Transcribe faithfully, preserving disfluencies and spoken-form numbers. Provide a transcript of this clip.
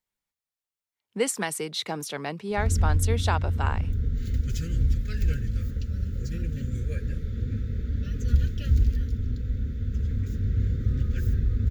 This message comes from N P R sponsor Shopify. 저는 엄청 빨리 달린다. 어디는 뭐 이거 아니야? 맞아, 학교 앞이야.